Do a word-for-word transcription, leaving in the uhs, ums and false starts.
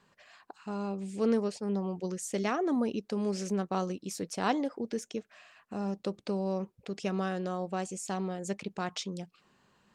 А, Вони в основному були селянами і тому зазнавали і соціальних утисків. Е, Тобто тут я маю на увазі саме закріпачення.